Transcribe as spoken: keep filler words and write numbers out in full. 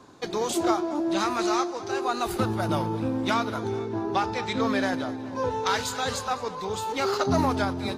दोस्त का जहाँ मजाक होता है वहाँ नफरत पैदा होती है। याद रखना, बातें दिलों में रह जाती हैं, आहिस्ता आहिस्ता वो दोस्तियां खत्म हो जाती हैं।